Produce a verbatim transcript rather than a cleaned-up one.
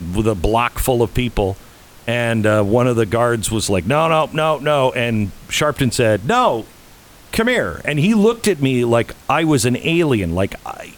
with a block full of people. And uh, one of the guards was like, no, no, no, no. And Sharpton said, no, come here. And he looked at me like I was an alien. Like, I,